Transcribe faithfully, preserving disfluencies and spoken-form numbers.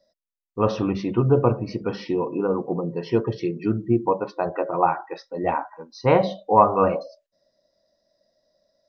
La sol·licitud de participació i la documentació que s'hi adjunti pot estar en català, castellà, francès o anglès.